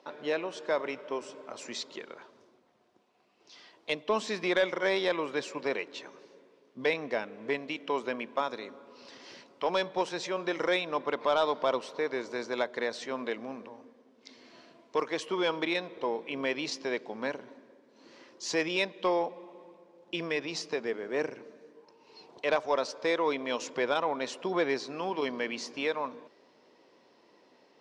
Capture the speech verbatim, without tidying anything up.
y a los cabritos a su izquierda. Entonces dirá el rey a los de su derecha: vengan, benditos de mi Padre, tomen posesión del reino preparado para ustedes desde la creación del mundo. Porque estuve hambriento y me diste de comer, sediento y me diste de beber, era forastero y me hospedaron, estuve desnudo y me vistieron,